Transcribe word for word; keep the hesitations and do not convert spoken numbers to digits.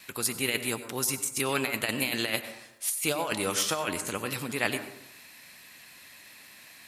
per così dire, di opposizione, Daniele Scioli o Scioli, se lo vogliamo dire lì,